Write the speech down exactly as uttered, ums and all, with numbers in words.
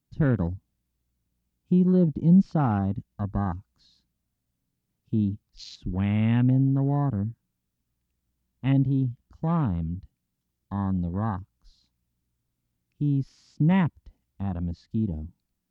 Turtle. He lived inside a box. He swam in the water, and he climbed on the rocks. He snapped at a mosquito